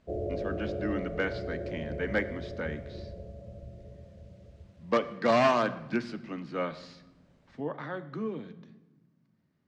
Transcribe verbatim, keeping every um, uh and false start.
and so are just doing the best they can. They make mistakes. But God disciplines us for our good.